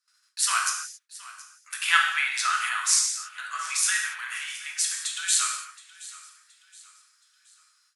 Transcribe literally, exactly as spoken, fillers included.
Besides, besides, the Count will be in his own house and only see them when he thinks fit to do so.